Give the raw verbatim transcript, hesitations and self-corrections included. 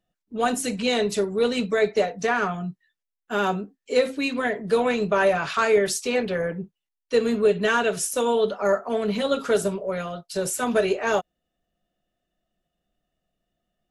once again, to really break that down, um, if we weren't going by a higher standard, then we would not have sold our own helichrysum oil to somebody else.